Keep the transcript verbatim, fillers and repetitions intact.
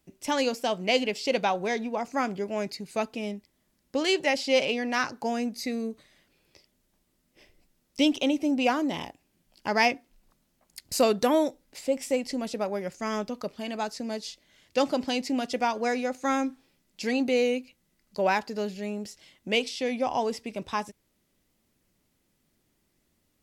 telling yourself negative shit about where you are from, you're going to fucking believe that shit, and you're not going to think anything beyond that. All right. So don't fixate too much about where you're from. Don't complain about too much. Don't complain too much about where you're from. Dream big. Go after those dreams. Make sure you're always speaking positive.